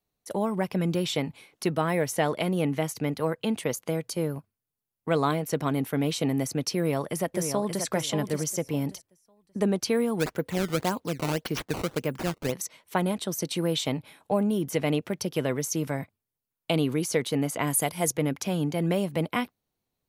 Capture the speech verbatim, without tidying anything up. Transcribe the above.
or recommendation to buy or sell any investment or interest thereto. Reliance upon information in this material is at the sole discretion of the recipient. The material was prepared without regard to specific objectives, financial situation, or needs of any particular receiver. Any research in this asset has been obtained and may have been accurate.